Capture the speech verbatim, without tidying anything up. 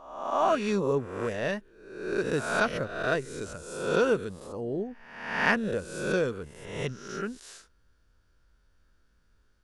Are you aware that such a place as a servants' hall and a servants' entrance